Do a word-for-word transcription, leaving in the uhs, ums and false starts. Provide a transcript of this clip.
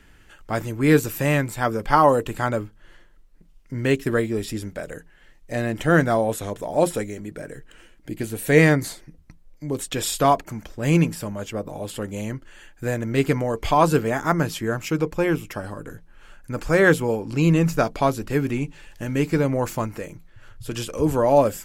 But I think we as the fans have the power to kind of make the regular season better. And in turn, that will also help the All-Star Game be better. Because the fans will just stop complaining so much about the All-Star Game, then make it more positive atmosphere. I'm sure the players will try harder. And the players will lean into that positivity and make it a more fun thing. So just overall, if